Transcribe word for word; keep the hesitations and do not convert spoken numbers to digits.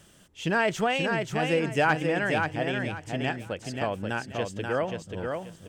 Shania Twain, Shania Twain has a documentary, has a documentary heading to Netflix, Netflix called Not Just a Girl. Just a Girl.